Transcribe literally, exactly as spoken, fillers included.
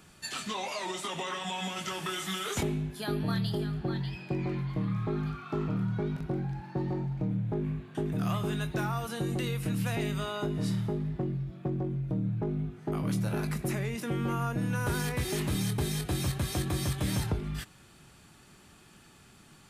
No, I was about to mind your business. Young money, young money. Love in a thousand different flavors. I wish that I could taste them all night.